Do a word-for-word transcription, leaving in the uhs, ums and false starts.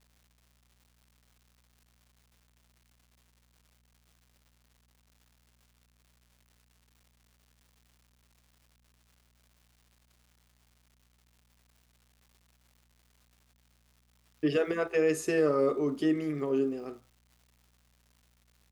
Je suis jamais intéressé euh, au gaming en général.